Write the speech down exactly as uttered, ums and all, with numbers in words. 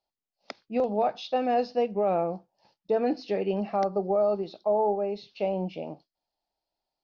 You'll watch them as they grow, demonstrating how the world is always changing.